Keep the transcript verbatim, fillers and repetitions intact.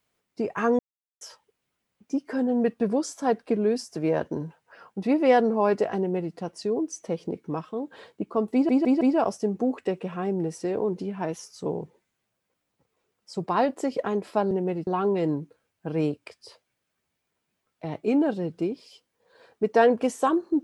Die Angst, die können mit Bewusstheit gelöst werden. Und wir werden heute eine Meditationstechnik machen, die kommt wieder wieder wieder aus dem Buch der Geheimnisse und die heißt so: Sobald sich ein Verlangen regt, erinnere dich mit deinem gesamten